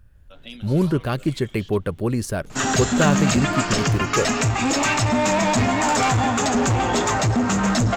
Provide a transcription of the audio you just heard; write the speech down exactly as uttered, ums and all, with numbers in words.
மூன்று காக்கிச் சட்டை போட்ட போலீசார் கொத்தாக இறுக்கி பிடித்திருக்க